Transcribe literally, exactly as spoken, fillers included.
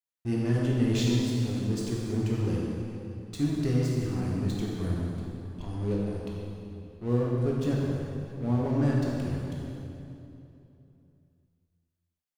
The Imaginations of Mister Winterlake, two days behind Mister Grant, Henriette, were of a gentler, more romantic character.